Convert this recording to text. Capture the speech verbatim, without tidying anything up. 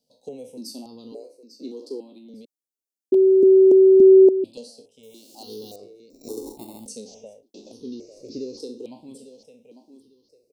come funzionavano i motori piuttosto che all'esperienza in sé. Quindi mi chiedevo sempre, ma come chiedevo sempre, ma come chiedevo sempre